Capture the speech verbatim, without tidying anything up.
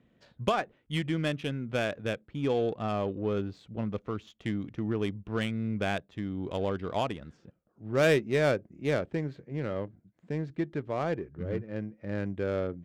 But you do mention that that Peele uh, was one of the first to to really bring that to a larger audience. Right. Yeah. Yeah. Things. You know. Things get divided. Right. Mm-hmm. And and uh,